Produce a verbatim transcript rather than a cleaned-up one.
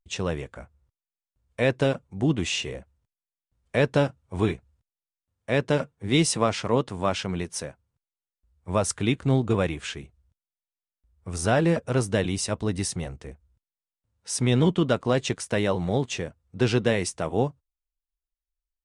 человека. Это будущее. Это вы. Это весь ваш род в вашем лице. Воскликнул говоривший. В зале раздались аплодисменты. С минуту докладчик стоял молча, дожидаясь того,